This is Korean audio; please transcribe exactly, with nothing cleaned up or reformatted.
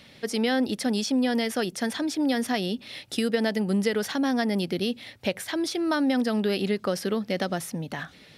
지면 이천이십 년에서 이천삼십 년 사이 기후변화 등 문제로 사망하는 이들이 백삼십만 명 정도에 이를 것으로 내다봤습니다.